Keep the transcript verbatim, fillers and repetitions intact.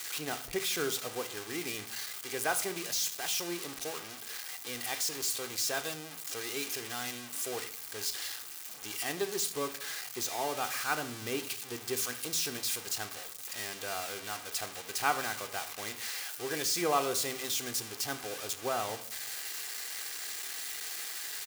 Peanut pictures of what you're reading, because that's going to be especially important in Exodus thirty-seven, thirty-eight, thirty-nine, forty, because the end of this book is all about how to make the different instruments for the temple, and uh, not the temple, the tabernacle at that point. We're going to see a lot of the same instruments in the temple as well.